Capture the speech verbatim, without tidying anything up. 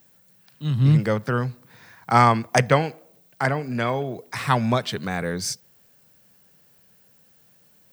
mm-hmm. you can go through. Um, I don't I don't know how much it matters